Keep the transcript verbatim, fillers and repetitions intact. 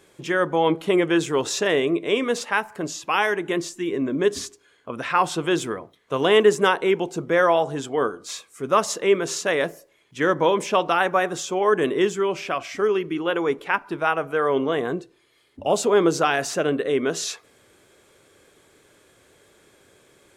Jeroboam king of Israel, saying, Amos hath conspired against thee in the midst of the house of Israel. The land is not able to bear all his words. For thus Amos saith, Jeroboam shall die by the sword, and Israel shall surely be led away captive out of their own land. Also Amaziah said unto Amos,